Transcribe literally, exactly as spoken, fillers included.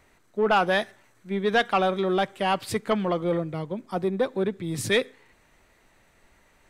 കൂടാതെ വിവിധ കളറിലുള്ള ക്യാപ്സിക്കം മുളകുകളുണ്ടാകും. അതിൻ്റെ ഒരു പീസ്